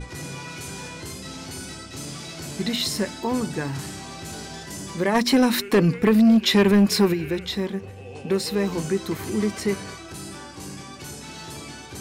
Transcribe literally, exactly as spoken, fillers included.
Když se Olga vrátila v ten první červencový večer do svého bytu v ulici,